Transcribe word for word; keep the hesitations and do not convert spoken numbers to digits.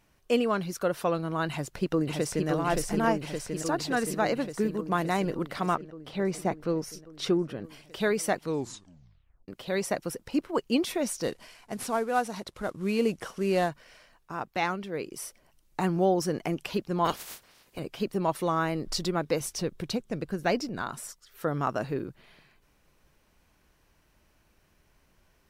anyone who's got a following online has people interested in their lives. And I started to notice if I ever Googled my name, it would come up Kerry Sackville's children, Kerry Sackville's, Kerry Sackville's. People were interested. And so I realised I had to put up really clear uh, boundaries and walls and, and keep them off, you know, keep them offline to do my best to protect them, because they didn't ask for a mother who